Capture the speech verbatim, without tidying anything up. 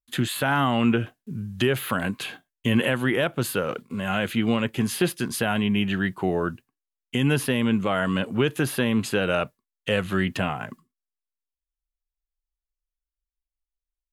to sound different in every episode. Now, if you want a consistent sound, you need to record in the same environment with the same setup every time.